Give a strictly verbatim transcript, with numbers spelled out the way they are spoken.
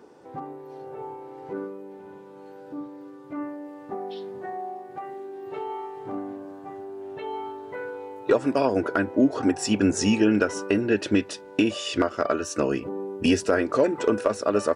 Die Offenbarung, ein Buch mit sieben Siegeln, das endet mit Ich mache alles neu. Wie es dahin kommt und was alles auf